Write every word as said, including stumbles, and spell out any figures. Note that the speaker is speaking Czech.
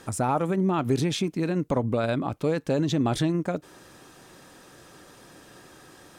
A zároveň má vyřešit jeden problém a to je ten, že Mařenka